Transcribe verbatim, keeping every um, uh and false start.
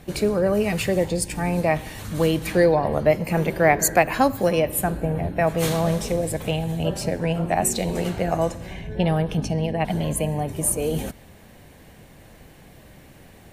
Too early. I'm sure they're just trying to wade through all of it and come to grips, but hopefully it's something that they'll be willing to as a family to reinvest and rebuild, you know, and continue that amazing legacy.